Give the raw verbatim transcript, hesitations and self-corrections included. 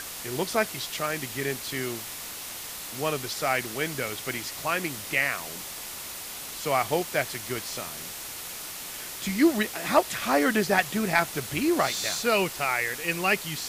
It looks like he's trying to get into one of the side windows, but he's climbing down. So I hope that's a good sign. Do you? Re how tired does that dude have to be right now? So tired. And like you said,